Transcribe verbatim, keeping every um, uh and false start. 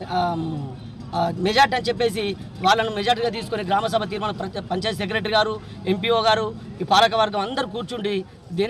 majority అని చెప్పేసి వాళ్ళను మెజార్టీగా తీసుకొని గ్రామసభ తీర్మానం పంచాయతీ సెక్రటరీ గారు, ఎంపీఓ గారు, ఈ పాలకవర్గం అందరూ కూర్చుండి